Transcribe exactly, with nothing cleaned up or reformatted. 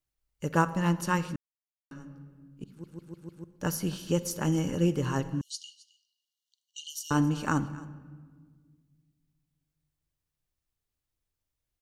Er gab mir ein Zeichen, dass ich jetzt eine Rede halten müsste. Sie sahen mich an.